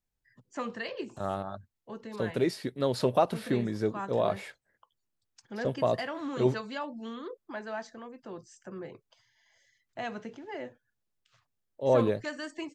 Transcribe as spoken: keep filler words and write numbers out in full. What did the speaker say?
São três? Ah, Ou tem são mais? três filmes. Não, são quatro São três, filmes, eu, quatro, eu né? acho. Eu lembro São que quatro. eram muitos. Eu, Eu vi algum, mas eu acho que eu não vi todos também. É, vou ter que ver. São, olha, porque às vezes tem